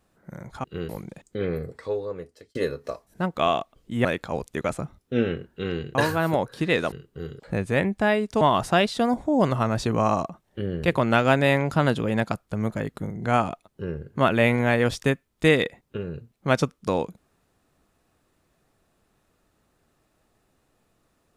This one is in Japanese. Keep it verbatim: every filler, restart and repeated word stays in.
うん、顔もんね、うん、うん、顔がめっちゃ綺麗だった。なんか嫌い顔っていうかさ、うんうん、顔がもう綺麗だもん、うんうん、全体とまあ最初の方の話は、うん、結構長年彼女がいなかった向井くんが、うん、まあ恋愛をしてって、うん、まあちょっと